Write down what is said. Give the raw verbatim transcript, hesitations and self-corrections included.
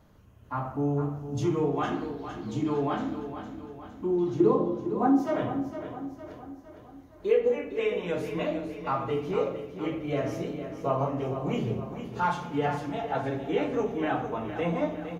आपको zero one zero one two zero one seven every ten years में आप देखिए एक ईयर से तो अब हम जो हुई है फर्स्ट ईयर में अगर ए ग्रुप में आप बनते हैं